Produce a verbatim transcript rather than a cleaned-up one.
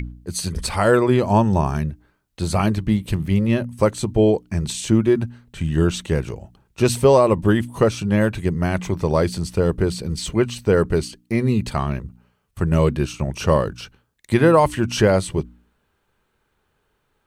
It's entirely online, designed to be convenient, flexible, and suited to your schedule. Just fill out a brief questionnaire to get matched with a licensed therapist and switch therapists anytime for no additional charge. Get it off your chest with